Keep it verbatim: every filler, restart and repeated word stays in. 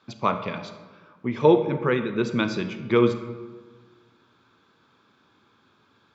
podcast. We hope and pray that this message goes